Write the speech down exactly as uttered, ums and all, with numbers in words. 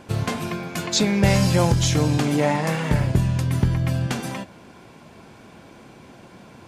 竟没有出演。